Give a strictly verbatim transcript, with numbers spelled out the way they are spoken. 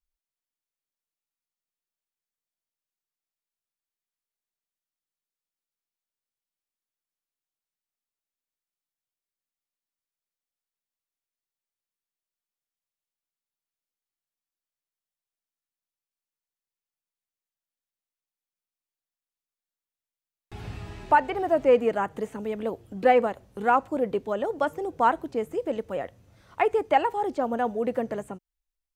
పద్దెనిమిదవ తేదీ రాత్రి సమయంలో డ్రైవర్ రాపూర్ డిపోలో బస్సును పార్కు చేసి వెళ్లిపోయాడు. అయితే తెల్లవారుజామున మూడు గంటల